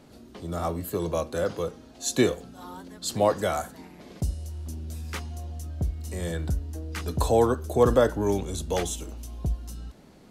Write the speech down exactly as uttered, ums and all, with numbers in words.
You know how we feel about that, but still, smart guy. And the quarter, quarterback room is bolstered.